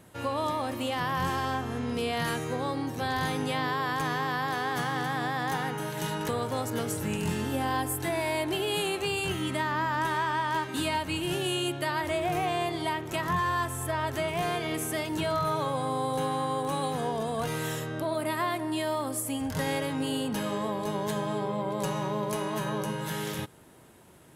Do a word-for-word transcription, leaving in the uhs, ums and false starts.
Cordia me acompañan todos los días de mi vida y habitaré en la casa del Señor por años sin término.